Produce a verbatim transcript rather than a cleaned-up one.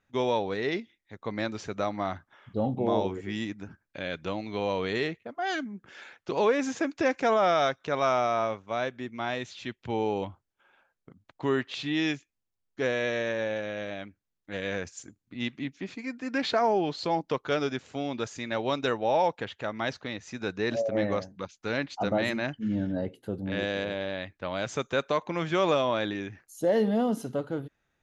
Go Away. Recomendo você dar uma, Don't uma go away. ouvida. É, Don't Go Away. Que é mais... Oasis sempre tem aquela, aquela vibe mais tipo curtir é, é, se- e, e, e deixar o som tocando de fundo, assim, né? Wonderwall, que acho que é a mais conhecida deles, também gosto É, bastante a também, né? basiquinha, né, que todo mundo conhece. É, então essa até toco no violão ali. Sério mesmo? Você toca violão?